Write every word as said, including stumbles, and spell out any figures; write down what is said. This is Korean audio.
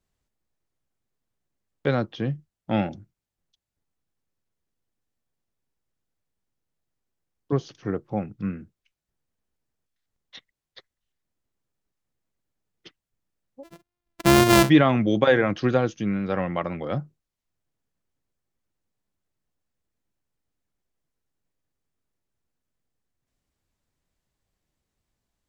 빼놨지? 어, 크로스 플랫폼. 음. 웹이랑 모바일이랑 둘 다 할 수 있는 사람을 말하는 거야?